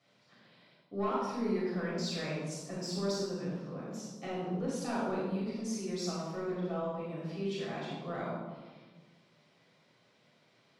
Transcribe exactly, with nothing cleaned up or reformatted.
Walk through your current strengths and sources of influence and list out what you can see yourself further developing in the future as you grow.